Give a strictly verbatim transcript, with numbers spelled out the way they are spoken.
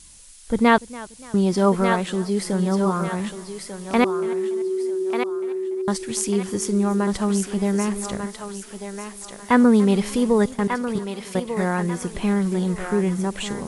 But now me is over, I shall do so no longer, and I must receive the Signor Montoni for their master. Emily made a feeble attempt to put her on these apparently imprudent nuptials.